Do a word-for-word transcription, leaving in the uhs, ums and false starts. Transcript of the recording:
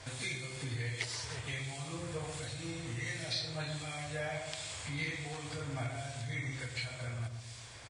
होती है। ये बोलो तो कहीं ये न समझ में आ जाए कि ये बोलकर महाराज भीड़ इकट्ठा करना